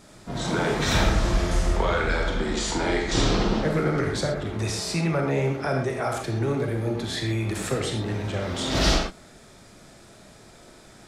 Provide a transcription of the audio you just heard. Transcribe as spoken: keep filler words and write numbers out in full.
Snakes. Why did it have to be snakes? I remember exactly the cinema name and the afternoon that I went to see the first Indiana Jones.